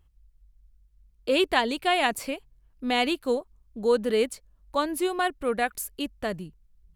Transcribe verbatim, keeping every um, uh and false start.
এই তালিকায় আছে ম্যারিকো, গোদরেজ, কনজ্যুমার প্রোডাক্টস ইত্যাদি।